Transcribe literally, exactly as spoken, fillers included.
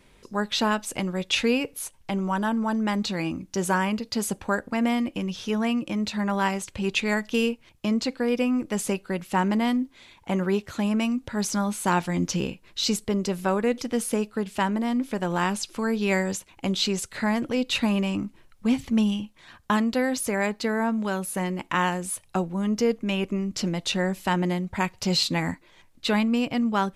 workshops and retreats, and one-on-one mentoring designed to support women in healing internalized patriarchy, integrating the sacred feminine, and reclaiming personal sovereignty. She's been devoted to the sacred feminine for the last four years, and she's currently training with me under Sarah Durham Wilson as a wounded maiden to mature feminine practitioner. Join me in welcoming